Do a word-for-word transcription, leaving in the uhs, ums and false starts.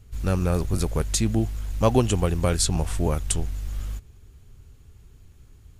namna ya kuweza kuatibu magonjwa mbalimbali, sio mafua tu.